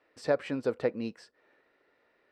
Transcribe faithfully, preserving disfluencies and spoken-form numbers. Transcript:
conceptions of techniques